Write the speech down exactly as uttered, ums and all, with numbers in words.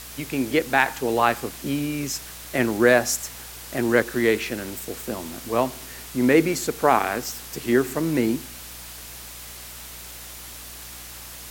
you can get back to a life of ease and rest and recreation and fulfillment? Well, you may be surprised to hear from me